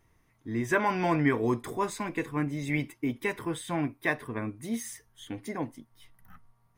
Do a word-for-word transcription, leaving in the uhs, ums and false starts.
Les amendements numéros trois cent quatre-vingt-dix-huit et quatre cent quatre-vingt-dix sont identiques.